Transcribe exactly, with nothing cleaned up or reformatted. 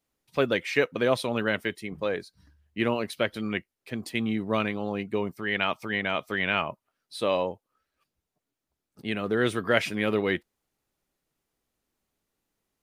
played like shit, but they also only ran fifteen plays. You don't expect them to continue running, only going three and out, three and out, three and out. So, you know, there is regression the other way.